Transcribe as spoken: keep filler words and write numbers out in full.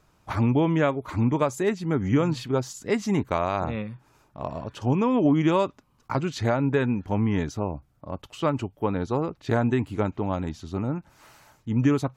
광범위하고 강도가 세지면 위헌 시비가 세지니까 네. 어, 저는 오히려 아주 제한된 범위에서 어, 특수한 조건에서 제한된 기간 동안에 있어서는 임대료 삭